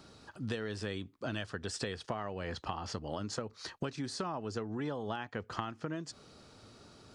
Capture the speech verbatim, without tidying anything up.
there is a an effort to stay as far away as possible. And so what you saw was a real lack of confidence.